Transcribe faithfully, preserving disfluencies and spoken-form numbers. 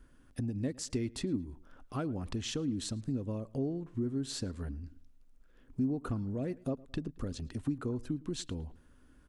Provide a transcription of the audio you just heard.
And the next day, too, I want to show you something of our old River Severn. We will come right up to the present if we go through Bristol.